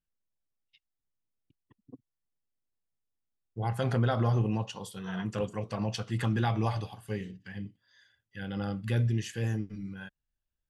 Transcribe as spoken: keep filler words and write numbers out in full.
وعارفان كان بيلعب لوحده في الماتش اصلا، يعني انت لو اتفرجت على الماتش هتلاقيه كان بيلعب لوحده حرفيا، فاهم؟ يعني انا بجد مش فاهم.